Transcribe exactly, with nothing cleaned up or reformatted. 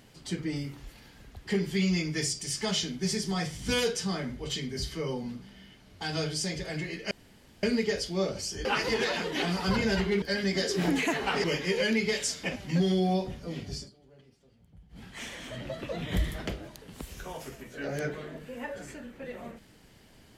to be convening this discussion. This is my third time watching this film, and I was saying to Andrew, it only gets worse. It, it, it, I mean, it only gets more. It, it only gets more. Oh, this is already. Can't put it. You have to sort of put it on.